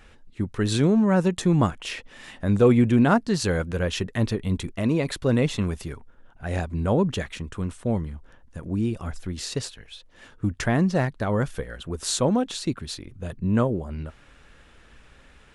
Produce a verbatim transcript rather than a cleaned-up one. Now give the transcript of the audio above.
You presume rather too much, and though you do not deserve that I should enter into any explanation with you, I have no objection to inform you that we are three sisters, who transact our affairs with so much secrecy that no one knows.